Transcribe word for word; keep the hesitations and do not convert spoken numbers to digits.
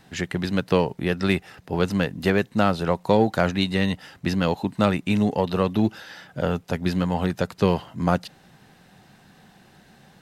že keby sme to jedli povedzme devätnásť rokov, každý deň by sme ochutnali inú odrodu, tak by sme mohli takto mať